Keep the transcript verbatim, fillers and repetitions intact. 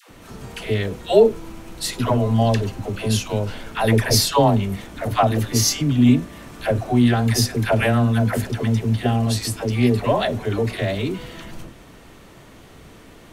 che o si trova un modo, tipo penso alle cressoni, per farle flessibili, per cui anche se il terreno non è perfettamente in piano si sta dietro, è quello ok.